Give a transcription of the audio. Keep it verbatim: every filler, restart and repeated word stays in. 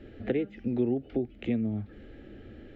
смотреть группу кино